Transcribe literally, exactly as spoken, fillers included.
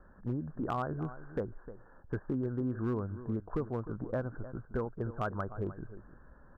needs the eyes of faith to see in these ruins the equivalent of the edifices built inside my cages.